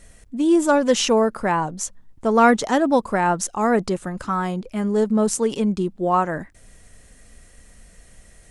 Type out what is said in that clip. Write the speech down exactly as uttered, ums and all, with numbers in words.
These are the shore crabs. The large edible crabs are a different kind and live mostly in deep water.